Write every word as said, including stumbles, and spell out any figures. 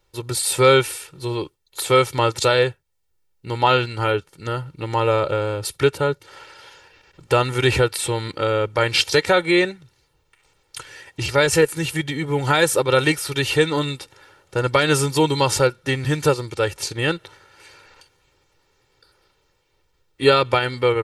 so bis zwölf, so zwölf mal drei normalen halt, ne, normaler äh, Split halt. Dann würde ich halt zum äh, Beinstrecker gehen. Ich weiß jetzt nicht, wie die Übung heißt, aber da legst du dich hin und deine Beine sind so und du machst halt den hinteren Bereich trainieren. Ja, beim, bei,